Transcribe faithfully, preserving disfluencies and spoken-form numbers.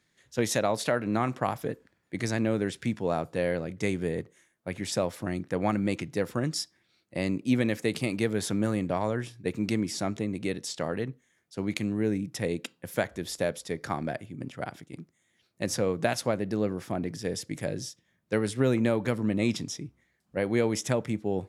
So he said, I'll start a nonprofit because I know there's people out there like David, like yourself, Frank, that want to make a difference. And even if they can't give us a million dollars, they can give me something to get it started so we can really take effective steps to combat human trafficking. And so that's why the Deliver Fund exists, because there was really no government agency, right? We always tell people